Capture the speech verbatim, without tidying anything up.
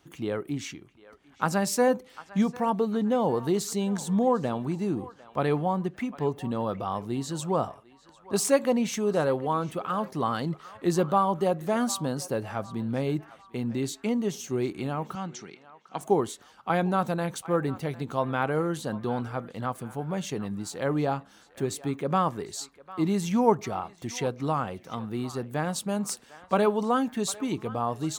nuclear issue. As I said, you probably know these things more than we do, but I want the people to know about these as well. The second issue that I want to outline is about the advancements that have been made in this industry in our country. Of course, I am not an expert in technical matters and don't have enough information in this area to speak about this. It is your job to shed light on these advancements, but I would like to speak about this